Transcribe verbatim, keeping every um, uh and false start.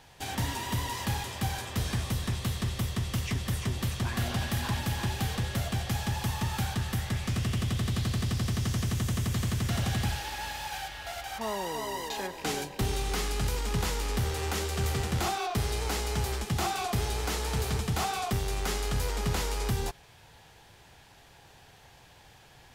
Cold turkey.